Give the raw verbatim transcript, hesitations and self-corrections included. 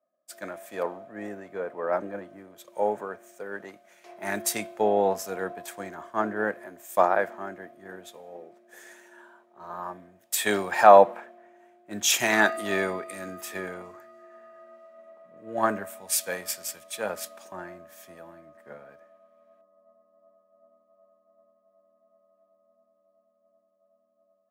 It's going to feel really good, where I'm going to use over thirty antique bowls that are between one hundred and five hundred years old um, to help enchant you into wonderful spaces of just plain feeling good.